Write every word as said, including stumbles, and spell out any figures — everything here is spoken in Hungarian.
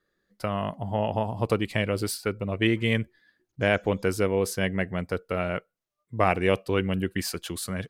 a, a, a hatodik helyre az összetettben a végén, de pont ezzel valószínűleg megmentette Bardi attól, hogy mondjuk visszacsúszson